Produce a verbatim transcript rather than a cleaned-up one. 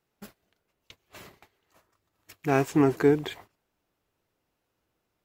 That's not good.